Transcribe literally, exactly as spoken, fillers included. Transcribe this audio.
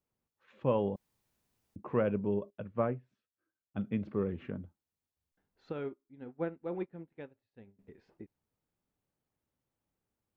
full incredible advice and inspiration. So, you know, when when we come together to sing, it's it's